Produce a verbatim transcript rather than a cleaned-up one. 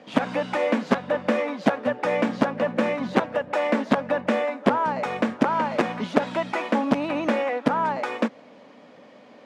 Shakti, Shakti, Shakti, Shakti, Shakti, Shakti, hi, hi, Shakti kumine, hi.